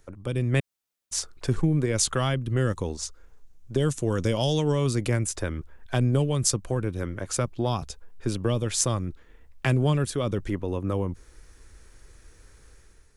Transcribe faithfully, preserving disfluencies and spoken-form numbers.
but in many to whom they ascribed miracles. Therefore they all arose against him, and no one supported him except Lot, his brother's son, and one or two other people of no importance.